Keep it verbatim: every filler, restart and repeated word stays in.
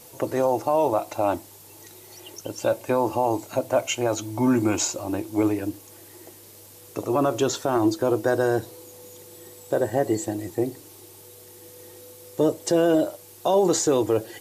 but the old hall that time. Except the old hall actually has Gulmus on it, William. But the one I've just found's got a better, better head, if anything. But uh, all the silver,